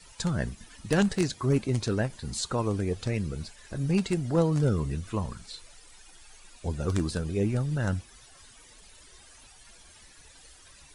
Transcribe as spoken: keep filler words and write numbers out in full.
time, Dante's great intellect and scholarly attainments had made him well known in Florence, although he was only a young man.